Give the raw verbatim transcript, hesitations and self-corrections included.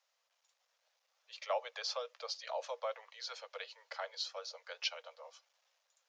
Ich glaube deshalb, dass die Aufarbeitung dieser Verbrechen keinesfalls am Geld scheitern darf.